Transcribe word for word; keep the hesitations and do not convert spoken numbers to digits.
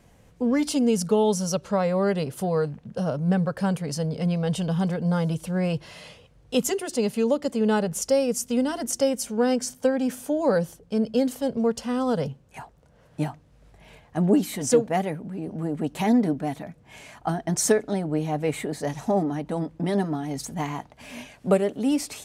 Reaching these goals is a priority for uh, member countries, and, and you mentioned one hundred ninety-three. It's interesting, if you look at the United States, the United States ranks thirty-fourth in infant mortality. Yeah, yeah. And we should so, do better. We, we, we can do better. Uh, and certainly we have issues at home. I don't minimize that. But at least